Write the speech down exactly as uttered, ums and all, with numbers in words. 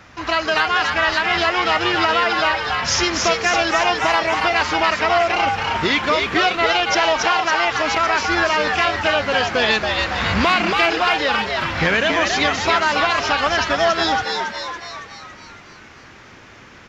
Central de la máscara en la media luna, Abril la baila sin tocar el balón para romper a su marcador y con pierna derecha alojarla lejos ahora sí del alcance de Ter Stegen. Marca el Bayern, que veremos si enfada al Barça con este gol.